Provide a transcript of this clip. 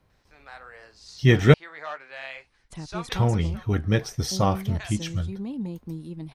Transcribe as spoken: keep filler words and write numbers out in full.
The matter is, he addressed here we are today. Tony, who admits the soft impeachment. You may make me even